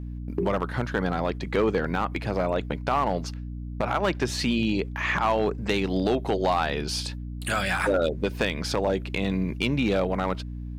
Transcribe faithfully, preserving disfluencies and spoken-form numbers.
whatever country I'm in, I like to go there, not because I like McDonald's, but I like to see how they localized oh, yeah. the, the thing. So like in India, when I went to